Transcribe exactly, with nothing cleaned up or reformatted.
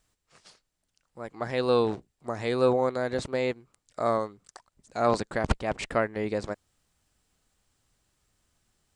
Like my Halo, my Halo one I just made. Um, that was a crappy capture card. I know you guys might.